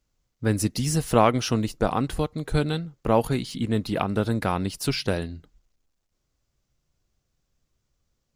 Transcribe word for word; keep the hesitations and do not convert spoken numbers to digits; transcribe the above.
Wenn Sie diese Fragen schon nicht beantworten können, brauche ich Ihnen die anderen gar nicht zu stellen.